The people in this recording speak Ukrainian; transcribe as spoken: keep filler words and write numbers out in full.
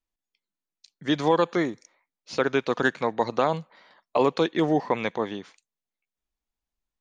— Відвороти! — сердито крикнув Богдан, але той і вухом не повів.